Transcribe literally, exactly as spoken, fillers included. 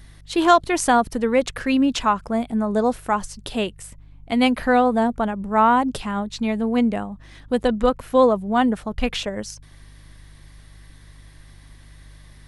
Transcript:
She helped herself to the rich creamy chocolate and the little frosted cakes, and then curled up on a broad couch near the window with a book full of wonderful pictures.